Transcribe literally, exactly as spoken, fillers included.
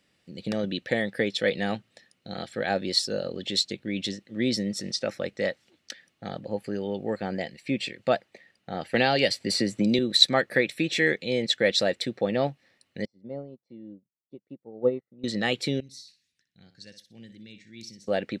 They can only be parent crates right now uh, for obvious uh, logistic reasons and stuff like that. Uh, but hopefully we'll work on that in the future. But uh, for now, yes, this is the new Smart Crate feature in Scratch Live two point oh. And this is mainly to get people away from using iTunes, because uh, that's one of the major reasons a lot of people